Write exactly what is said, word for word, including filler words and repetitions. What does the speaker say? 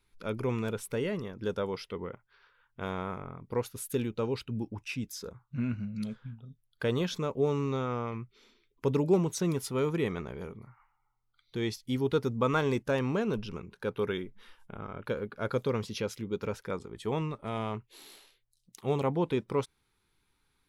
огромное расстояние для того, чтобы а, просто с целью того, чтобы учиться. Mm-hmm. Ну, да. Конечно, он а, по-другому ценит свое время, наверное. То есть и вот этот банальный тайм-менеджмент, который, а, о котором сейчас любят рассказывать, он, а, он работает просто